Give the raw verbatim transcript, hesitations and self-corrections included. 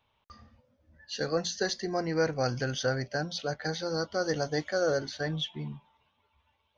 Segons testimoni verbal dels habitants la casa data de la dècada dels anys vint.